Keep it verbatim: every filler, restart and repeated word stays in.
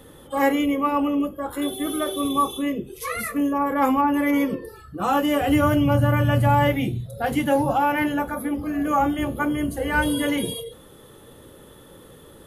tahrin imamul muttaqin qiblatul muqin. Bismillahirrahmanirrahim. نادي علي مزر العجائب تجده آنا لك في كل هم قم سيانجلي.